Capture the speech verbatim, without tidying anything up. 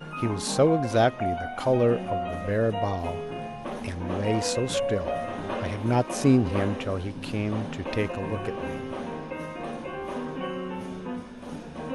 He was so exactly the color of the bare bough, and lay so still. I had not seen him till he came to take a look at me.